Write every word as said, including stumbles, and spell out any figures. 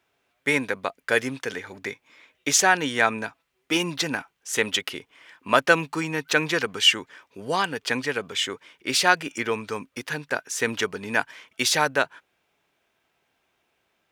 ꯄꯦꯟꯗꯕ ꯀꯔꯤꯝꯇ ꯂꯩꯍꯧꯗꯦ꯫ ꯏꯁꯥꯅ ꯌꯥꯝꯅ ꯄꯦꯟꯖꯅ ꯁꯦꯝꯖꯈꯤ꯫ ꯃꯇꯝ ꯀꯨꯏꯅ ꯆꯪꯖꯔꯕꯁꯨ ꯋꯥꯅ ꯆꯪꯖꯔꯕꯁꯨ ꯏꯁꯥꯒꯤ ꯏꯔꯣꯝꯗꯣꯝ ꯏꯊꯟꯇ ꯁꯦꯝꯖꯕꯅꯤꯅ ꯏꯁꯥꯗ